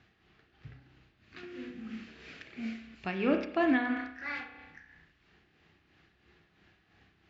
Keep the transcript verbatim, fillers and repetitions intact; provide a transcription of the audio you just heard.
Поет банан.